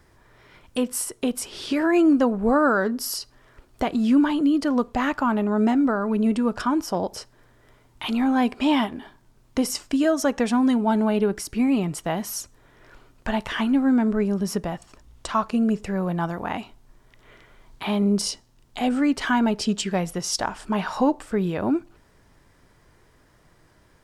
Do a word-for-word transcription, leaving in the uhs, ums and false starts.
It's it's hearing the words that you might need to look back on and remember when you do a consult. And you're like, man, this feels like there's only one way to experience this. But I kind of remember Elizabeth talking me through another way. And every time I teach you guys this stuff, my hope for you